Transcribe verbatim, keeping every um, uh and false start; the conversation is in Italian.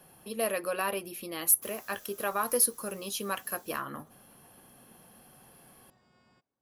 File regolari di finestre architravate su cornici marcapiano.